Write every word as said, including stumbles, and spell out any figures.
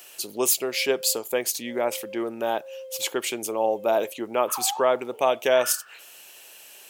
of listenership. So thanks to you guys for doing that, subscriptions and all of that. If you have not subscribed to the podcast,